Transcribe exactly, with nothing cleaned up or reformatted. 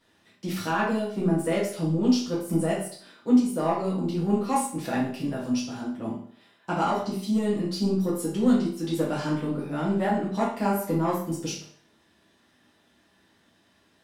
Die Frage, wie man selbst Hormonspritzen setzt und die Sorge um die hohen Kosten für eine Kinderwunschbehandlung. Aber auch die vielen intimen Prozeduren, die zu dieser Behandlung gehören, werden im Podcast genauestens besprochen.